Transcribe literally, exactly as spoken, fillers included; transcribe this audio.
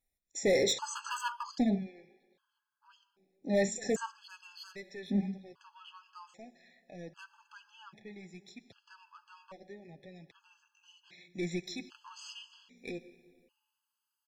C'est, je trouve ça très important. Mmh. Oui. Ouais, c'est très important. J'allais te joindre, mmh. te rejoindre dans ça, euh, d'accompagner un peu les équipes, d'aborder, on appelle un peu les équipes aussi, et